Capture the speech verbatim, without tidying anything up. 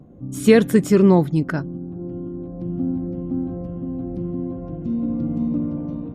Сердце терновника.